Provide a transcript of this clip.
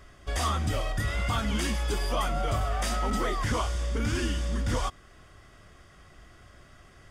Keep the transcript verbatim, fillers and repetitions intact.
Under, unleash the thunder, and wake up, believe we got